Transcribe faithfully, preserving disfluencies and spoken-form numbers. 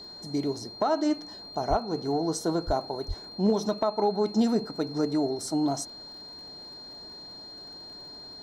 С березы падает, пора гладиолуса выкапывать. Можно попробовать не выкопать гладиолуса у нас.